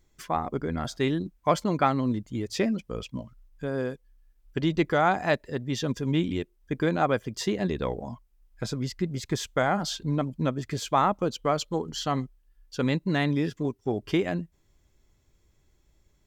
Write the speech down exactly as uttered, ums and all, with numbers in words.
fra at begynde at stille også nogle gange nogle lidt irriterende spørgsmål. Øh, fordi det gør, at, at vi som familie begynder at reflektere lidt over. Altså vi skal, vi skal spørge os, når, når vi skal svare på et spørgsmål, som, som enten er en lille smule provokerende,